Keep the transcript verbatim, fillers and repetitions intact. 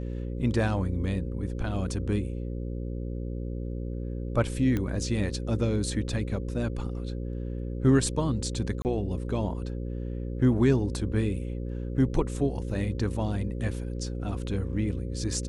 endowing men with power to be. But few as yet are those who take up their part, who respond to the call of God, who will to be, who put forth a divine effort after real existence.